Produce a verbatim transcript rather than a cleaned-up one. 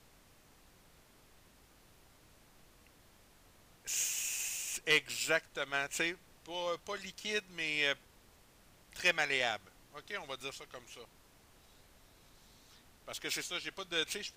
Exactement, tu sais, pas, pas liquide, mais euh, très malléable. OK, on va dire ça comme ça. Parce que c'est ça, j'ai pas de... Tu sais,